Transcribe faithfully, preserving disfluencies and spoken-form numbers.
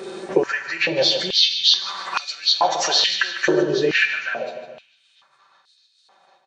of indigenous species as a result of a single colonization event.